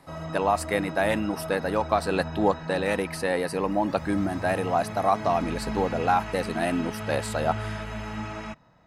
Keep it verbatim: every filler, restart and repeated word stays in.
Sitten laskee niitä ennusteita jokaiselle tuotteelle erikseen ja siellä on monta kymmentä erilaista rataa, millä se tuote lähtee siinä ennusteessa. Ja